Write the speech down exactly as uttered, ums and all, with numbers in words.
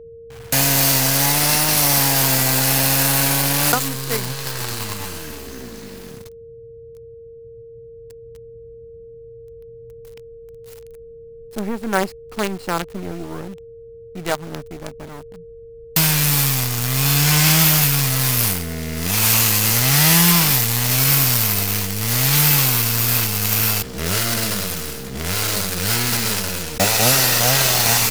Something. So here's a nice clean shot of Cornelia Wood. You definitely want to see that that often.